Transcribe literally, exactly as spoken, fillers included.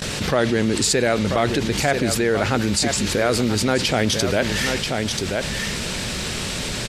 program that is set out in the budget. The cap is there at one hundred sixty thousand. There's no change to that. There's no change to that.